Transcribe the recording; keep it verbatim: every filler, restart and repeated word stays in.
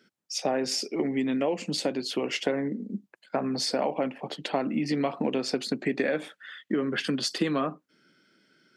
sei es irgendwie eine Notion-Seite zu erstellen, kann es ja auch einfach total easy machen oder selbst eine P D F über ein bestimmtes Thema.